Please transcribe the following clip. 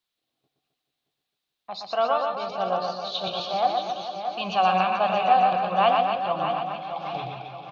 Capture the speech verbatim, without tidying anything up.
Es troba des de les Seychelles fins a la Gran Barrera de Corall i Tonga.